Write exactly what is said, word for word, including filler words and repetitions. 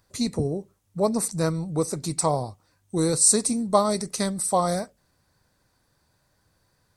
people, one of them with a guitar, were sitting by the campfire